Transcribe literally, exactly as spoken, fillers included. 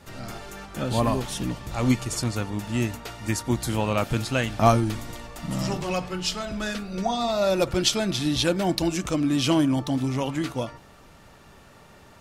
Ah, voilà. C'est lourd. Ah oui, question, j'avais oublié. Despo toujours dans la punchline. Ah oui. Toujours dans la punchline, même moi, la punchline, je l'ai jamais entendue comme les gens ils l'entendent aujourd'hui, quoi.